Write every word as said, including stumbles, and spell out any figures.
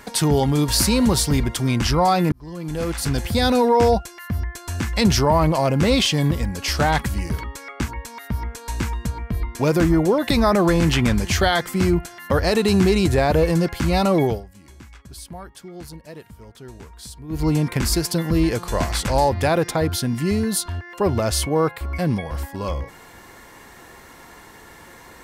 The tool moves seamlessly between drawing and gluing notes in the piano roll and drawing automation in the track view. Whether you're working on arranging in the track view or editing MIDI data in the piano roll view, the Smart Tools and Edit filter works smoothly and consistently across all data types and views for less work and more flow.